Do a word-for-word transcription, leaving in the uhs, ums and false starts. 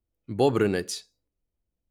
Бобринець.